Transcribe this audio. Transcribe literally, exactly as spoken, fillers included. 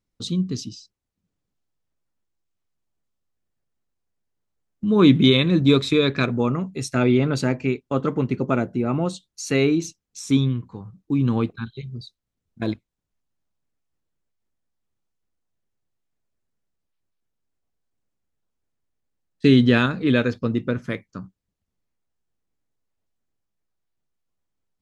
fotosíntesis. Muy bien, el dióxido de carbono está bien, o sea que otro puntico para ti. Vamos, seis, cinco. Uy, no voy tan lejos. Dale. Sí, ya, y la respondí perfecto.